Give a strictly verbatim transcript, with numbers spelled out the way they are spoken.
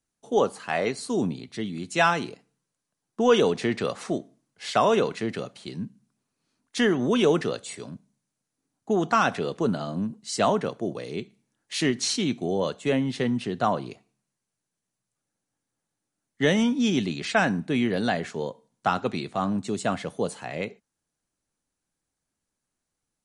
或财粟米之于家也。多有之者富，少有之者贫，至无有者穷。故大者不能，小者不为，是弃国捐身之道也。仁义礼善对于人来说，打个比方，就像是货财。